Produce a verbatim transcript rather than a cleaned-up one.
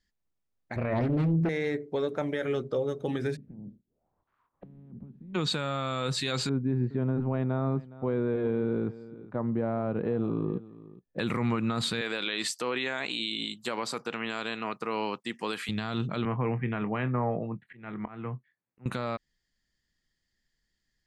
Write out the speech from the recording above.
¿Realmente puedo cambiarlo todo con mis decisiones? O sea, si haces decisiones buenas, puedes cambiar el, el rumbo, no sé, de la historia y ya vas a terminar en otro tipo de final. A lo mejor un final bueno o un final malo. Nunca